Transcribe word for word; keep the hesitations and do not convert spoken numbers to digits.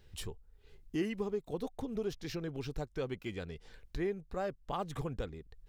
এইভাবে কতক্ষণ ধরে স্টেশনে বসে থাকতে হবে কে জানে। ট্রেন প্রায় পাঁচ ঘন্টা লেট।